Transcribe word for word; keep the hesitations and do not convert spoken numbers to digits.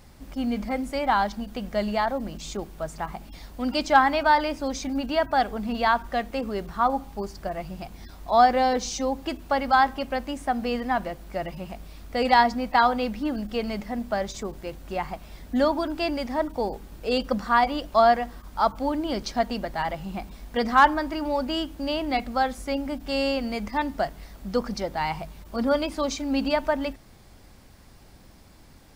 के निधन से राजनीतिक गलियारों में शोक पसरा है। उनके चाहने वाले सोशल मीडिया पर उन्हें याद करते हुए भावुक पोस्ट कर रहे हैं और शोकित परिवार के प्रति संवेदना व्यक्त कर रहे हैं। कई राजनेताओं ने भी उनके निधन पर शोक व्यक्त किया है। लोग उनके निधन को एक भारी और अपूरणीय क्षति बता रहे हैं। प्रधानमंत्री मोदी ने नटवर सिंह के निधन पर दुख जताया है। उन्होंने सोशल मीडिया पर लिख